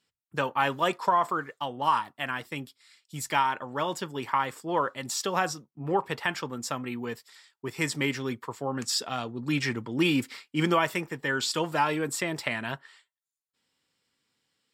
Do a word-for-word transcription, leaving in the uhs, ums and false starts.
though I like Crawford a lot, and I think he's got a relatively high floor and still has more potential than somebody with with his major league performance uh, would lead you to believe, even though I think that there's still value in Santana.